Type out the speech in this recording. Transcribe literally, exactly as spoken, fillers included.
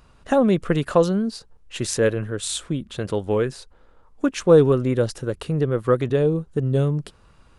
"Tell me, pretty cousins," she said in her sweet, gentle voice, "which way will lead us to the kingdom of Ruggedo, the gnome king?"